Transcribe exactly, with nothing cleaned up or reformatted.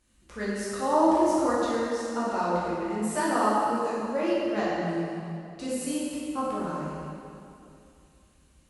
Prince called his courtiers about him and set off with a great retinue to seek a bride.